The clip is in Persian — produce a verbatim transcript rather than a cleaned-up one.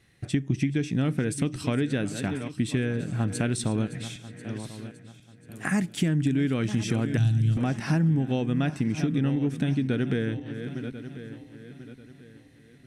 بچه کوچیک داشت اینا رو فرستاد خارج از شهر پیش همسر سابقش. هر کی هم جلوی راهنشین‌ها ها در می اومد، هر مقاومتی میشد اینا میگفتن که داره به